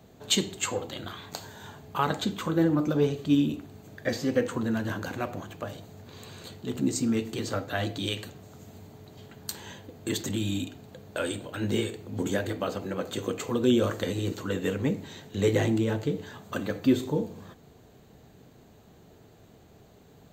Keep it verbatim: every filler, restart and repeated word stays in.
चित छोड़ देना। आरक्षित छोड़ देने का मतलब है कि ऐसी जगह छोड़ देना जहाँ घर ना पहुँच पाए। लेकिन इसी में एक केस आता है कि एक स्त्री एक अंधे बुढ़िया के पास अपने बच्चे को छोड़ गई और कह गई थोड़ी देर में ले जाएंगे आके, और जबकि उसको